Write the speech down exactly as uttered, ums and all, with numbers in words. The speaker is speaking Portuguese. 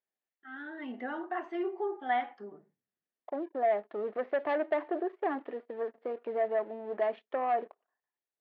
Ah, então é um passeio completo. Completo. E você está ali perto do centro, se você quiser ver algum lugar histórico.